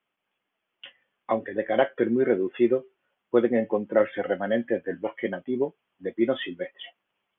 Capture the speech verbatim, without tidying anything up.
Aunque de carácter muy reducido, pueden encontrarse remanentes del bosque nativo de pinos silvestres.